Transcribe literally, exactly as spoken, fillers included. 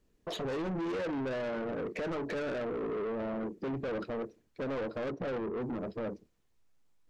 حبايبهم دي ال- كان وكان وتلك وأخواتها، كان وأخواتها وابن أخواتها.